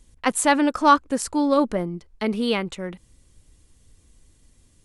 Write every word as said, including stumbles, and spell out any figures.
At seven o'clock the school opened, and he entered.